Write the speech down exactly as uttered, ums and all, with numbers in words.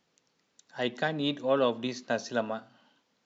I can't eat all of this Nasi Lemak